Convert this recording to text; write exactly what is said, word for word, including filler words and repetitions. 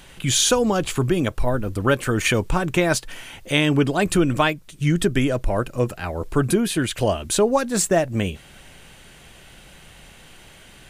Thank you so much for being a part of the Retro Show podcast, and would like to invite you to be a part of our Producers Club. So what does that mean?